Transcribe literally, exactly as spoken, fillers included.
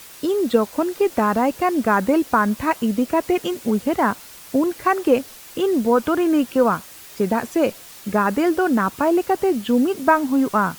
ᱤᱧ ᱡᱚᱠᱷᱚᱱ ᱜᱮ ᱫᱟᱨᱟᱭ ᱠᱟᱱ ᱜᱟᱫᱮᱞ ᱯᱟᱱᱛᱷᱟ ᱤᱫᱤ ᱠᱟᱛᱮᱫ ᱤᱧ ᱩᱭᱦᱟᱹᱨᱟ ᱩᱱᱠᱷᱟᱱ ᱜᱮ ᱤᱧ ᱵᱚᱛᱚᱨᱤᱧ ᱟᱹᱭᱠᱟᱹᱣᱟ ᱪᱮᱫᱟᱜ ᱥᱮ ᱜᱟᱫᱮᱞ ᱫᱚ ᱱᱟᱯᱟᱭ ᱞᱮᱠᱟᱛᱮ ᱡᱩᱢᱤᱫ ᱵᱟᱝ ᱦᱩᱭᱩᱜᱼᱟ ᱾